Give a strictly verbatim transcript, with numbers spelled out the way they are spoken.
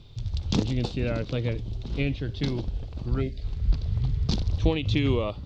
As you can see there, it's like an inch or two group. twenty-two uh,